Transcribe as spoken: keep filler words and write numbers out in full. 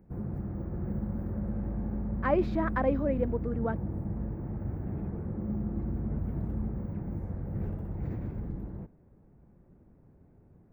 Aisha araihũrĩire mũthuri wake.